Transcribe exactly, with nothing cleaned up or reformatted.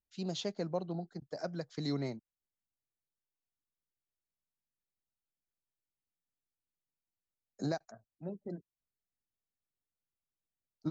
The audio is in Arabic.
في مشاكل برضو ممكن تقابلك في اليونان. لا ممكن.